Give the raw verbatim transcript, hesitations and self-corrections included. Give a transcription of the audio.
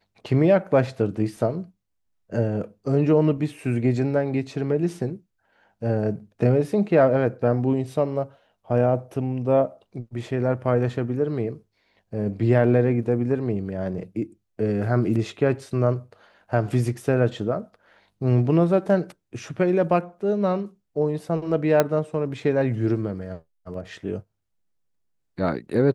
Kimi yaklaştırdıysan e, önce onu bir süzgecinden geçirmelisin. E, Demelisin ki ya evet ben bu insanla hayatımda bir şeyler paylaşabilir miyim? E, bir yerlere gidebilir miyim yani? İ- e, hem ilişki açısından hem fiziksel açıdan. Hmm, Buna zaten şüpheyle baktığın an o insanla bir yerden sonra bir şeyler yürümemeye başlıyor. Ya evet,